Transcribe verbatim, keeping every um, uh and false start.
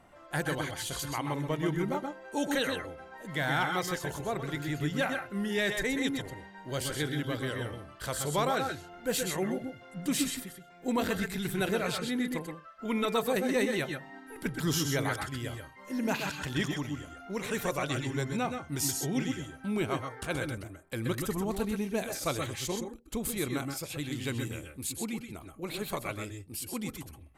هذا واحد الشخص معمر البانيو بالماء وكيعوم، كاع ما سيق الخبر باللي كيضيع مئتين متر. واش غير اللي باغي يعوم خاصو براج باش نعومو دوش يكفي، وما غادي يكلفنا غير عشرين متر. والنظافه هي هي نبدلو شويه العقليه، الماء حق ليكوليه والحفاظ عليه لولادنا مسؤوليه. مها قناه الماء، المكتب الوطني للماء الصالح للشرب، توفير ماء صحي للجميع مسؤوليتنا، والحفاظ عليه مسؤوليتكم.